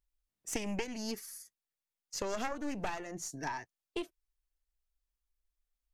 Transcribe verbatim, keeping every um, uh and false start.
same belief. So how do we balance that? If